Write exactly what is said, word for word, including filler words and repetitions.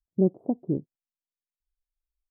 ろく書きゅう。